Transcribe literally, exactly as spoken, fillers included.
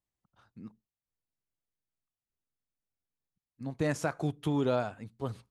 N- Não tem essa cultura implantada.